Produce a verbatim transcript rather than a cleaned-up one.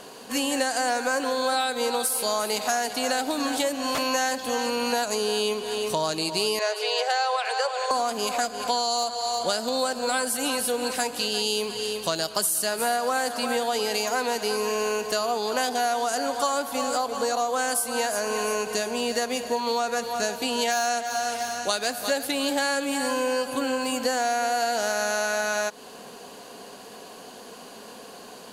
الذين آمنوا وعملوا الصالحات لهم جنات النعيم خالدين فيها وعد الله حقا وهو العزيز الحكيم خلق السماوات بغير عمد ترونها وألقى في الأرض رواسي أن تميد بكم وبث فيها, وبث فيها من كل دابة